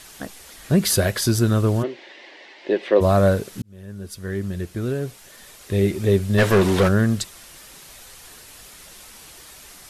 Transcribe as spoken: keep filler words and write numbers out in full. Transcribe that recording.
I think sex is another one that for a lot of men that's very manipulative. They they've never learned